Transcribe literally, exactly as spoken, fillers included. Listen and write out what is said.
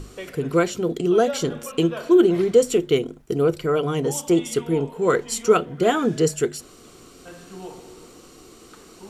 Congressional elections, including redistricting. The North Carolina State Supreme Court struck down districts